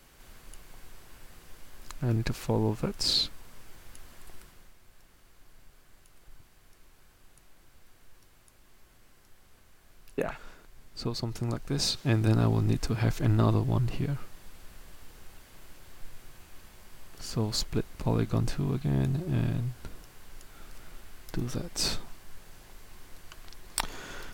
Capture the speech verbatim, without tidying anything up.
I need to follow that. Yeah, so something like this, and then I will need to have another one here. So split polygon two again and do that.